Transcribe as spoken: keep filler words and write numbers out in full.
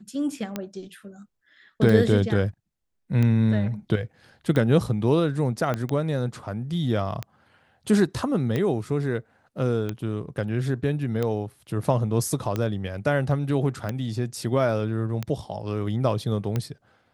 金钱为基础的，我觉得是这样。对对对，嗯，对，就感觉很多的这种价值观念的传递啊，就是他们没有说是，呃，就感觉是编剧没有就是放很多思考在里面，但是他们就会传递一些奇怪的，就是这种不好的有引导性的东西。